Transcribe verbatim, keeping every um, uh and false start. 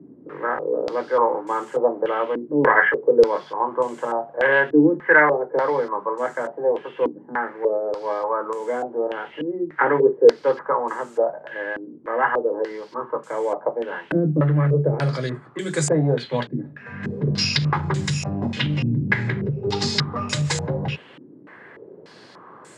laga oo maantadan bilaabay duurasho kulli waa socon doontaa dawlad tira waa gaaro ima bal markaa sida uu soo bixinaan waa waa loo ogaan doonaa anigu dadka on hadda nala hadlayo mansabka waa ka bilaay badmaan u taal qalif imika sayo sportiga